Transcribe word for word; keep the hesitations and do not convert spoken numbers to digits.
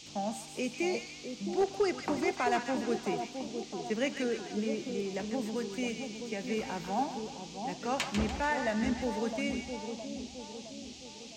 France était beaucoup éprouvée par la pauvreté. C'est vrai que les, les, la pauvreté qu'il y avait avant, d'accord, n'est pas la même pauvreté